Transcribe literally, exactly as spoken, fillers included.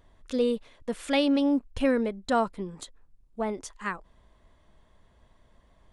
The flaming pyramid darkened, went out.